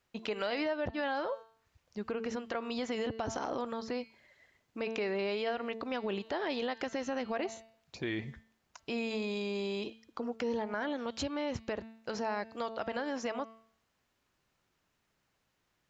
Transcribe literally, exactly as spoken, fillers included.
y que no debí de haber llorado. Yo creo que son traumillas ahí del pasado, no sé. Me quedé ahí a dormir con mi abuelita, ahí en la casa esa de Juárez. Sí. Y como que de la nada en la noche me desperté, o sea, no, apenas nos hacíamos